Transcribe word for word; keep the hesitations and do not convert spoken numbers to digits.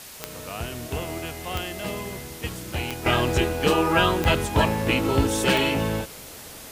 I'm blowed if I know it's made round to go round, that's what people say.